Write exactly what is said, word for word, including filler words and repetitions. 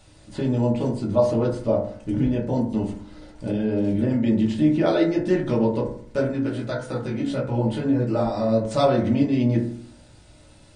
łączący dwa sołectwa w gminie Pątnów, Glębień, Dziczniki, ale i nie tylko, bo to pewnie będzie tak strategiczne połączenie dla całej gminy i nie